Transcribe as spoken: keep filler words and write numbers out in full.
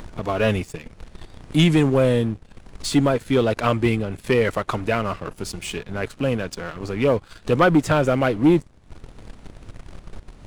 about anything, even when she might feel like I'm being unfair if I come down on her for some shit. And I explained that to her. I was like, yo, there might be times I might read